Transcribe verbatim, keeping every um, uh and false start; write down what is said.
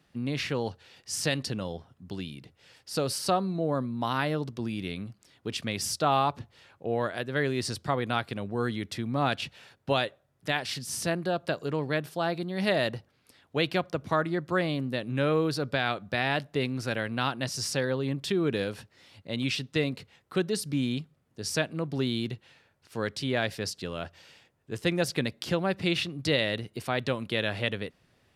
initial sentinel bleed. So some more mild bleeding, which may stop, or at the very least is probably not going to worry you too much, but that should send up that little red flag in your head, wake up the part of your brain that knows about bad things that are not necessarily intuitive, and you should think, could this be the sentinel bleed for a T I fistula? The thing that's going to kill my patient dead if I don't get ahead of it.